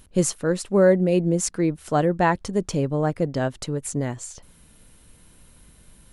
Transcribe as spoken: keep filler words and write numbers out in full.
His first word made Miss Greeb flutter back to the table like a dove to its nest.